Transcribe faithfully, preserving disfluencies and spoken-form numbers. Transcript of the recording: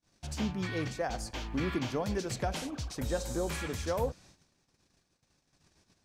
T B H S, where you can join the discussion, suggest builds for the show,